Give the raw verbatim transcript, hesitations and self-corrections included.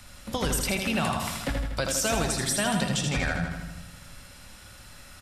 is taking off, but so is your sound engineer.